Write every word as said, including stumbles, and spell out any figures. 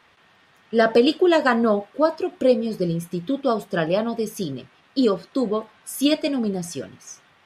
La película ganó cuatro premios del Instituto Australiano de Cine y obtuvo siete nominaciones.